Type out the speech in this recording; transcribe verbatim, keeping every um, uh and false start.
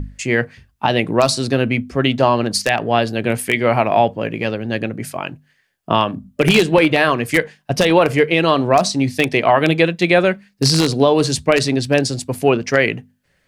year. I think Russ is going to be pretty dominant stat-wise, and they're going to figure out how to all play together, and they're going to be fine. Um, but he is way down. If you're, I'll tell you what, if you're in on Russ and you think they are going to get it together, this is as low as his pricing has been since before the trade.